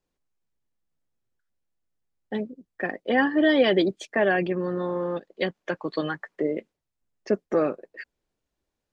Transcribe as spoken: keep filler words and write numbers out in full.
なんか、エアフライヤーで一から揚げ物やったことなくて、ちょっと